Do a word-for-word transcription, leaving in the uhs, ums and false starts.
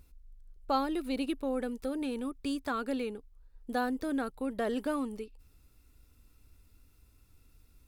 పాలు విరిగిపోవడంతో నేను టీ తాగలేను, దాంతో నాకు డల్గా ఉంది.